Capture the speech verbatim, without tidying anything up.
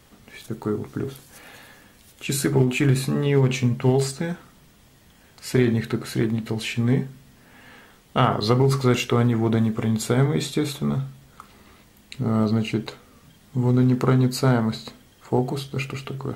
То есть такой его плюс. Часы получились не очень толстые, средних, так средней толщины. А, забыл сказать, что они водонепроницаемые, естественно. А, значит, водонепроницаемость. Фокус, да что ж такое?